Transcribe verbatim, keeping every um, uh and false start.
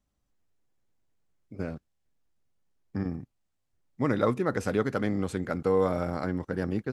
O sea, mm. Bueno, y la última que salió que también nos encantó a, a mi mujer y a mí, que